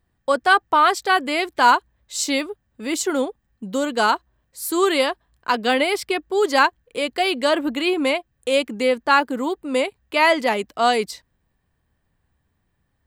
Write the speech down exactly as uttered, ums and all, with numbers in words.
ओतय पाँचटा देवता शिव, विष्णु, दुर्गा, सूर्य आ गणेश के पूजा एकहि गर्भगृहमे एक देवताक रूपमे कयल जाइत अछि।